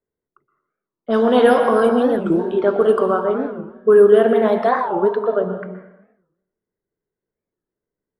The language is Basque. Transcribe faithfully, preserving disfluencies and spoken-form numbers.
Egunero hogei mila egun irakurriko bagenu, gure ulermena eta hobetuko genuke.